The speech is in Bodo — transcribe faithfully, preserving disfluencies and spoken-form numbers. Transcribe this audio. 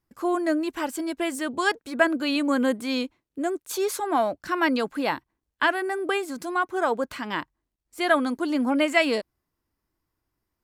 बेखौ नोंनि फारसेनिफ्राय जोबोद बिबान गैयै मोनो दि नों थि समाव खामानियाव फैया आरो नों बै जथुमाफोरावबो थाङा, जेराव नोंखौ लिंहरनाय जायो।